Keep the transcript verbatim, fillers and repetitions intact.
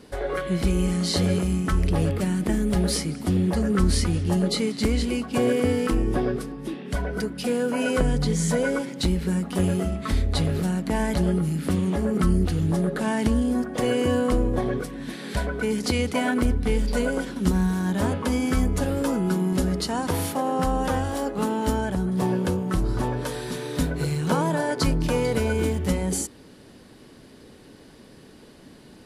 Viajei ligada num segundo, no seguinte desliguei do que eu ia dizer. Divaguei, devagarinho evoluindo num carinho teu, perdida a me perder, mar adentro, noite afora. Agora, amor, é hora de querer descer.